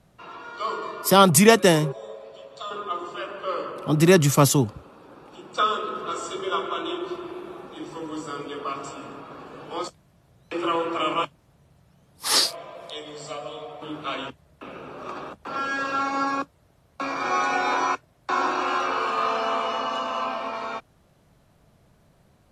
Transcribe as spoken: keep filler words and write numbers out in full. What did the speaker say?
C'est en direct, hein. En direct du Faso. Qui tendent à semer la panique, il faut vous emmener partir. On se mettra au travail et nous allons plus arriver.